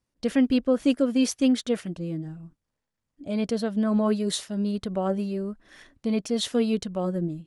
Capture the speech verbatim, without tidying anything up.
Different people think of these things differently, you know. And it is of no more use for me to bother you than it is for you to bother me.